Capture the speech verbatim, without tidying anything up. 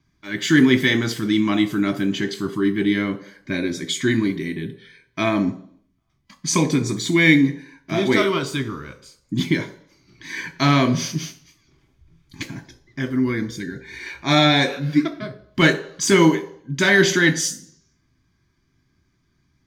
extremely famous for the money for nothing, chicks for free video. That is extremely dated. Um, Sultans of Swing. Uh, He's wait. talking about cigarettes. Yeah. Um, God, Evan Williams cigarette. Uh, the, but so Dire Straits